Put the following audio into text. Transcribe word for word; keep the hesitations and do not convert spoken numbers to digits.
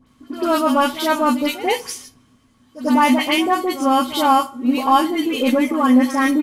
To our workshop objectives. So by the end of this workshop, we all will be able to understand